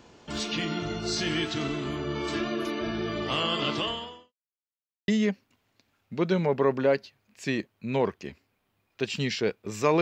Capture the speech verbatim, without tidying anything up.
І будемо обробляти ці норки, точніше, залишити.